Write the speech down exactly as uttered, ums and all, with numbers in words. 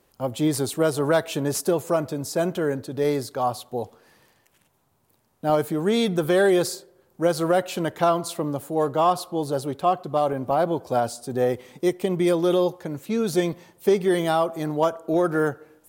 of Jesus' resurrection is still front and center in today's gospel. Now, if you read the various resurrection accounts from the four Gospels, as we talked about in Bible class today, it can be a little confusing figuring out in what order